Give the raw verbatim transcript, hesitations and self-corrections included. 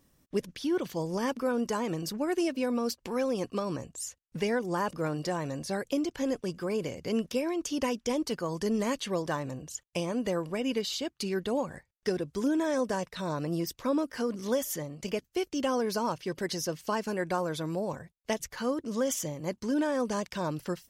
With beautiful lab-grown diamonds worthy of your most brilliant moments. Their lab-grown diamonds are independently graded and guaranteed identical to natural diamonds. And they're ready to ship to your door. Go to Blue Nile dot com and use promo code LISTEN to get fifty dollars off your purchase of five hundred dollars or more. That's code LISTEN at Blue Nile dot com for